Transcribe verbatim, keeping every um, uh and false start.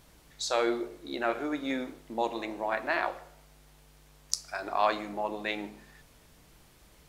So, you know, who are you modeling right now? And are you modeling